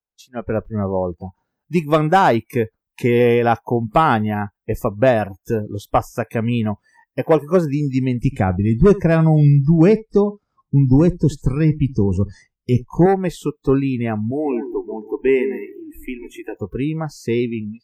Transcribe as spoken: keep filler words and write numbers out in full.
cinema per la prima volta. Dick Van Dyke che l'accompagna e fa Bert, lo spazzacamino, è qualcosa di indimenticabile. I due creano un duetto, un duetto strepitoso, e come sottolinea molto molto bene il film citato prima, Saving